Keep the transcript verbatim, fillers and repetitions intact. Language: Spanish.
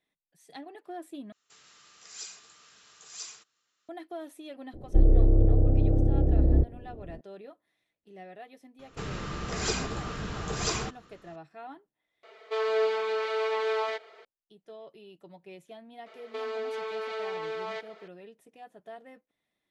S algunas cosas sí, ¿no? Algunas cosas sí, algunas cosas no, pues, ¿no? Porque yo estaba trabajando en un laboratorio y la verdad yo sentía que la forma en los que trabajaban y todo, y como que decían, mira qué bien, cómo se queda hasta tarde. Y yo me quedo, pero él se queda hasta tarde